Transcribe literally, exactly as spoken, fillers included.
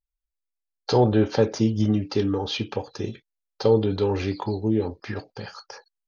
Tant de fatigues inutilement supportées, tant de dangers courus en pure perte.